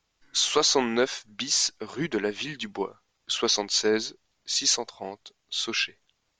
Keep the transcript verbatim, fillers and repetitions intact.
soixante-neuf BIS rue de la Ville du Bois, soixante-seize, six cent trente, Sauchet